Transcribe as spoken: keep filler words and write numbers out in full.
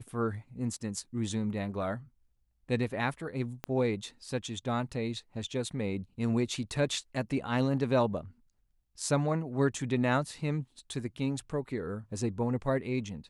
for instance, resumed Danglars, that if after a voyage such as Dantes has just made, in which he touched at the island of Elba, someone were to denounce him to the king's procureur as a Bonaparte agent,